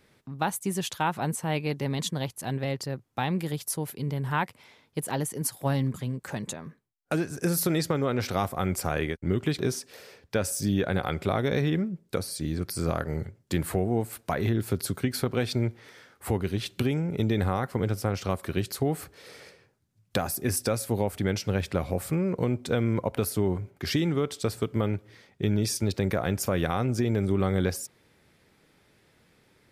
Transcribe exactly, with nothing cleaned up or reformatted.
was diese Strafanzeige der Menschenrechtsanwälte beim Gerichtshof in Den Haag jetzt alles ins Rollen bringen könnte. Also es ist zunächst mal nur eine Strafanzeige. Möglich ist, dass sie eine Anklage erheben, dass sie sozusagen den Vorwurf Beihilfe zu Kriegsverbrechen vor Gericht bringen in Den Haag vom Internationalen Strafgerichtshof. Das ist das, worauf die Menschenrechtler hoffen. Und ähm, ob das so geschehen wird, das wird man in den nächsten, ich denke, ein, zwei Jahren sehen, denn so lange lässt